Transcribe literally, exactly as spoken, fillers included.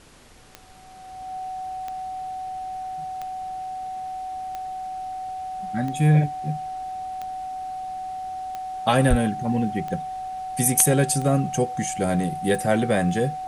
Bence aynen öyle, tam onu diyecektim. Fiziksel açıdan çok güçlü, hani yeterli bence.